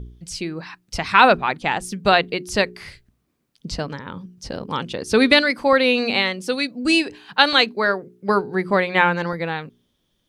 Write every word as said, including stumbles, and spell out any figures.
to to have a podcast, but it took until now to launch it. So we've been recording, and so we we unlike where we're recording now and then we're gonna